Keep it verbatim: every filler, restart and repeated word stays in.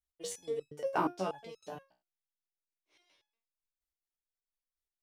skrivit ett antal artiklar.